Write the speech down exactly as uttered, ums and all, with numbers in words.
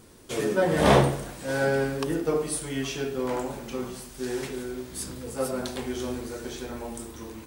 Świetlenia dopisuje się do, do listy zadań powierzonych w zakresie remontu dróg.